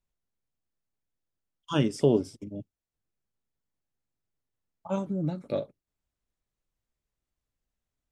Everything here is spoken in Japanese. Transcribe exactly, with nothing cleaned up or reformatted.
はい、そうですね。ああ、もうなんか、